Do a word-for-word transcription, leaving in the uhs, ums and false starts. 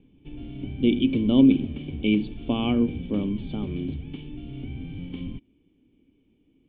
The economy is far from sound.